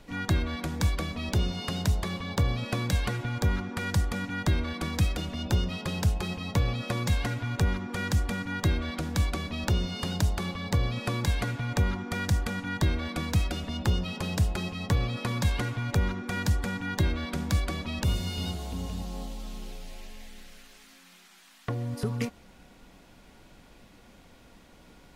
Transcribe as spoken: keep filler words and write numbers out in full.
Giúp ích